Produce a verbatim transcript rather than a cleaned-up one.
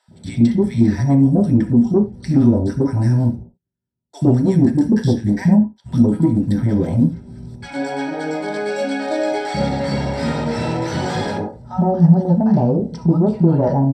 Chỉ trích vì hai mươi mốt nghìn phân khúc thiên lộ của Hoàng Nam, cùng với nhiều tin tức sự khác mời quý vị theo dõi. Đêm hai mươi tháng bảy, Big Boss đưa về ăn